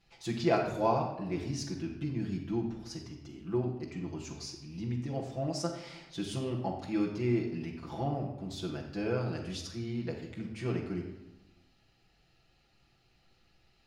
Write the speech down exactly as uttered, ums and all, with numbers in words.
ce qui accroît les risques de pénurie d'eau pour cet été. L'eau est une ressource limitée en France. Ce sont en priorité les grands consommateurs, l'industrie, l'agriculture, les collectivités.